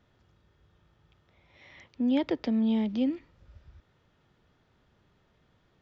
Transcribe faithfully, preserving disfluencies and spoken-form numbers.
нет это мне один